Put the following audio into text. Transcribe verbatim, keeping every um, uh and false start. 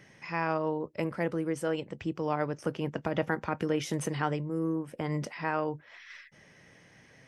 how incredibly resilient the people are with looking at the different populations and how they move and how